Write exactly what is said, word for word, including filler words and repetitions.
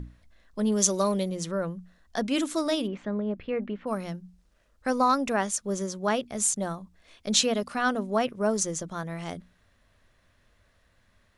When he was alone in his room, a beautiful lady suddenly appeared before him. Her long dress was as white as snow, and she had a crown of white roses upon her head.